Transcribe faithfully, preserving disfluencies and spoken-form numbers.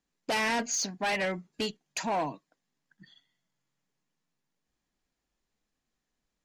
That's rather big talk!